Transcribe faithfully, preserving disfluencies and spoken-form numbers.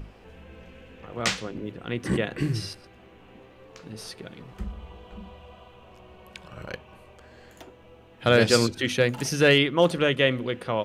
Right, what else do I need? I need to get this going. All right. Hello, yes. Gentlemen. Touche. This is a multiplayer game with co-op.